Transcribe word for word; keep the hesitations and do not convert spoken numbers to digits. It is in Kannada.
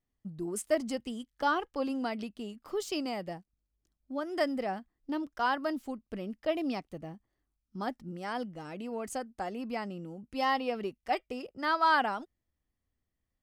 ದೋಸ್ತರ್ ಜೊತಿ ಕಾರ್-ಪೂಲಿಂಗ್ ಮಾಡ್ಲಿಕ್ಕಿ ಖುಷಿನೇ ಅದ. ಒಂದಂದ್ರ ನಮ್ ಕಾರ್ಬನ್ ಫುಟ್‌ಪ್ರಿಂಟ್ ಕಡಿಮ್ಯಾಗ್ತದ ಮತ್ ಮ್ಯಾಲ್ ಗಾಡಿ ಓಡ್ಸದ್ ತಲಿಬ್ಯಾನಿನೂ ಬ್ಯಾರೆಯವ್ರಿಗ್ ಕಟ್ಟಿ ನಾವ್ ಆರಾಮ್.